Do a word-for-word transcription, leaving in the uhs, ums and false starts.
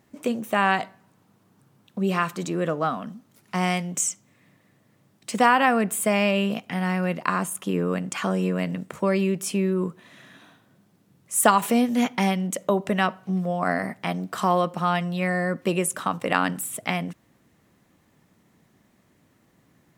think that we have to do it alone. And to that I would say, and I would ask you and tell you and implore you to soften and open up more and call upon your biggest confidants and